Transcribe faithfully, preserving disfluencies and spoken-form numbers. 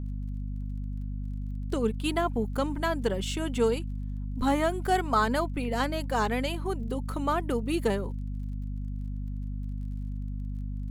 તુર્કીના ભૂકંપના દૃશ્યો જોઈ ભયંકર માનવ પીડાને કારણે હું દુઃખમાં ડૂબી ગયો.